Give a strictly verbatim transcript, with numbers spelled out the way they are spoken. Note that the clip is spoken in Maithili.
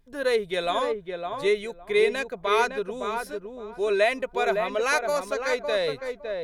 स्तब्ध रहि गेलहुँ जे यूक्रेनक बाद रूस पोलैंड पर हमला कऽ सकैत अछि।